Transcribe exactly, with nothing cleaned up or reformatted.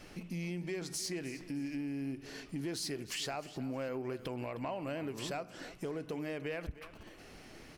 E em vez de ser, em vez de ser fechado, como é o leitão normal, não é? Fechado, é o leitão é aberto.